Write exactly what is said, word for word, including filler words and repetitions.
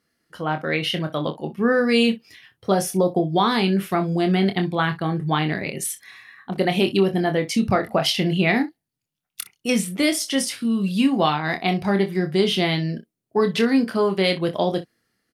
collaboration with a local brewery, plus local wine from women and Black-owned wineries. I'm going to hit you with another two-part question here. Is this just who you are and part of your vision, or during COVID with all the